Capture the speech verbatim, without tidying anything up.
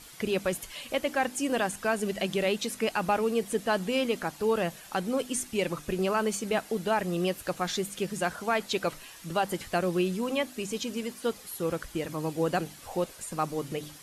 Крепость. Эта картина рассказывает о героической обороне цитадели, которая одной из первых приняла на себя удар немецко-фашистских захватчиков двадцать второго июня тысяча девятьсот сорок первого года. Вход свободный.